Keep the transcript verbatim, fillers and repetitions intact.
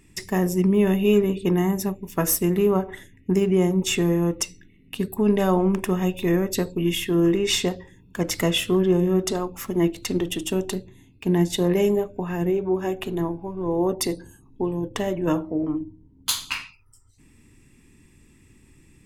katika azimio hili kinaweza kufasiliwa dhidi ya nchi yoyote, kikundi au mtu haki yoyote kujishughulisha katika shughuli yoyote au kufanya kitendo chochote kinacholenga kuharibu haki na uhuru wowote uliotajwa humu.